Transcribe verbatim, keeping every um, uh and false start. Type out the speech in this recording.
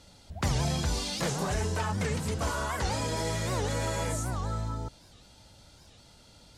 cuarenta principales.